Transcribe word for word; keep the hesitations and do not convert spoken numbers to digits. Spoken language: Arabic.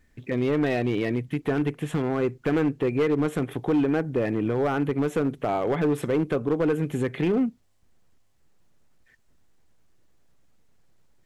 كان ياما يعني يعني انت عندك تسع مواد، تمن تجارب مثلا في كل مادة، يعني اللي هو عندك مثلا بتاع واحد وسبعين تجربة لازم تذاكريهم.